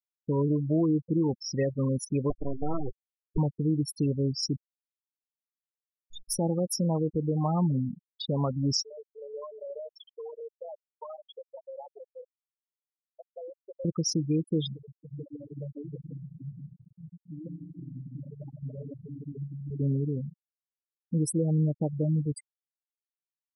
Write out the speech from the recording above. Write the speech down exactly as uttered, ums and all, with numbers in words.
то любой упрек, связанный с его провалом, мог вывести его из себя. Сорваться на выпады мамы, чем объяснять миллионы раз, что он и так плачет, а не работает. Остается только сидеть и ждать, когда он будет. Эмилия, если я меня когда-нибудь